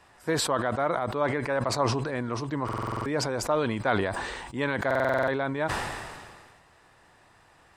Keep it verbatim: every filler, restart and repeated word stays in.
acceso a Qatar a todo aquel que haya pasado en los últimos días haya estado en Italia. Y en el caso de Tailandia